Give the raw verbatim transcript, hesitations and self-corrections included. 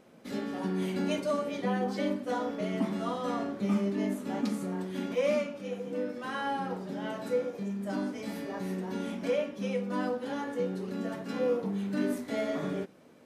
che tu villaggetta per non deve sbagliare e che m'ha gratté tant de flafla et qui m'a gratté tout à coup.